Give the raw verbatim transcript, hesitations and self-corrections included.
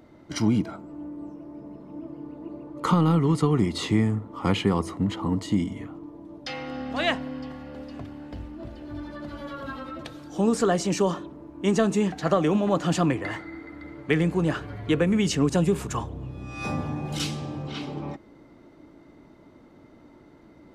注意的。看来掳走李青还是要从长计议啊。王爷，鸿胪寺来信说，殷将军查到刘嬷嬷烫伤美人，梅林姑娘也被秘密请入将军府中。